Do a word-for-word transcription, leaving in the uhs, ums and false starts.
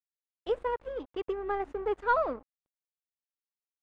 ए साथी, के तिमी मलाई सुन्दैछौ?